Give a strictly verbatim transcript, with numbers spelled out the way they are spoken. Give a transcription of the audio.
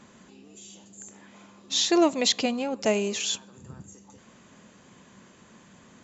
шило в мешке не утаишь